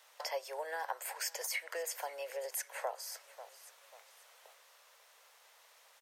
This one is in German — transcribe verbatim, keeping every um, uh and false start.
Bataillone am Fuß des Hügels von Neville's Cross.